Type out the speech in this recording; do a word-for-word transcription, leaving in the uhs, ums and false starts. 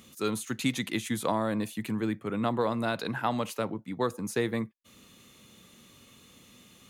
the strategic issues are and if you can really put a number on that and how much that would be worth in saving.